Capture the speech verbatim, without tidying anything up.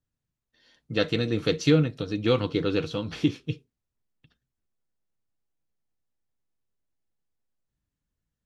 Ya tienes la infección, entonces yo no quiero ser zombie.